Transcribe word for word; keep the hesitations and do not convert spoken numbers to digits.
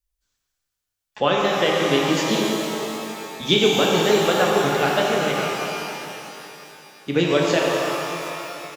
point of tacking है इसकी, ये जो मन है ना, ये मन आपको भटकाता क्यों रहेगा कि भाई व्हाट्सएप